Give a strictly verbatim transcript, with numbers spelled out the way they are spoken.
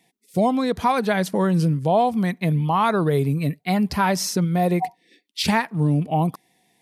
formally apologized for his involvement in moderating an anti-Semitic chat room on